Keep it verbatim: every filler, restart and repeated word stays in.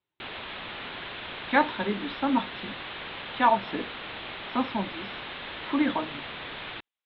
quatre allée de Saint-Marty, quarante-sept, cinq cent dix, Foulayronnes